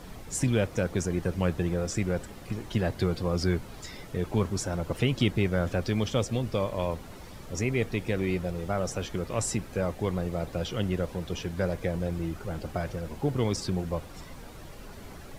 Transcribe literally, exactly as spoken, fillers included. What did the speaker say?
sziluettel közelített, majd pedig ez a sziluett ki lett töltve az ő korpuszának a fényképével. Tehát ő most azt mondta a, az évértékelőjében, hogy a választás előtt azt hitte, a kormányváltás annyira fontos, hogy bele kell menniük, vált a pártjának a kompromisszumokba.